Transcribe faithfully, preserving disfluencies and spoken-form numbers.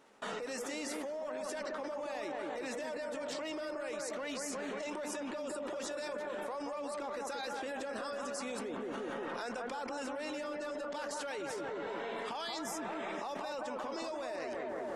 It is these four who start to come away. It is now down to a three-man race. Greece, Ingerson goes to push it out from Rosecock. It's as Peter John Hines, excuse me. And the battle is really on down the back straight. Hines of Belgium coming away.